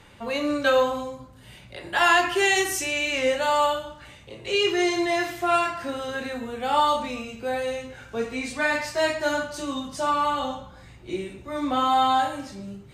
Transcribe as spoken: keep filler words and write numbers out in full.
Window, and I can't see it all. And even if I could, it would all be great. But these racks stacked up too tall, it reminds me